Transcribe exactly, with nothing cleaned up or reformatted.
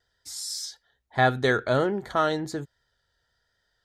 have their own kinds of